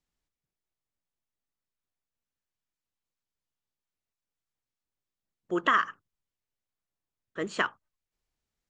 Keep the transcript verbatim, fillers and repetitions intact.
不大，很小。